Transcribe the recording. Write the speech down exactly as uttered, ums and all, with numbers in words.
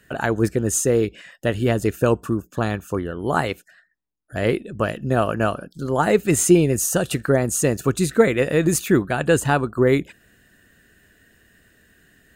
I was going to say that he has a fail-proof plan for your life, right? But no, no. Life is seen in such a grand sense, which is great. It, it is true. God does have a great